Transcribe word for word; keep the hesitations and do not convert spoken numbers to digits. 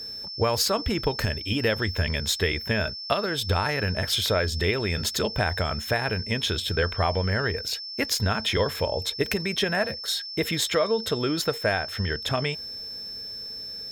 While some people can eat everything and stay thin, others diet and exercise daily and still pack on fat and inches to their problem areas. It's not your fault. It can be genetics. If you struggle to lose the fat from your tummy,